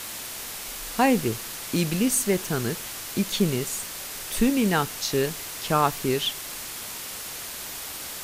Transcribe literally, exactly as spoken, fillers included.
Haydi iblis ve tanık ikiniz, tüm inatçı, kafir,